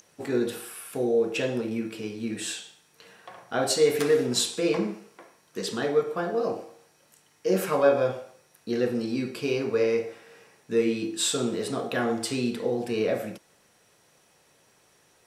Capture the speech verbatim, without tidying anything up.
good for generally U K use. I would say if you live in Spain, this might work quite well. If, however, you live in the U K where the sun is not guaranteed all day every day,